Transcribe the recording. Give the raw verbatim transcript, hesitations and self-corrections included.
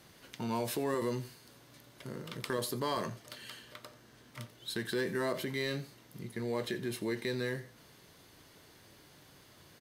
on all four of them uh, across the bottom. Six eight drops again. You can watch it just wick in there.